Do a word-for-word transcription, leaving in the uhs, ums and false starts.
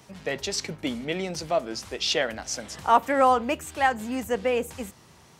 there just could be millions of others that share in that sentiment. After all, Mixcloud's user base is